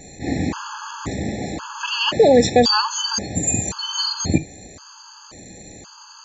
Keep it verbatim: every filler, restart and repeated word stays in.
Малыш, пожалуйста.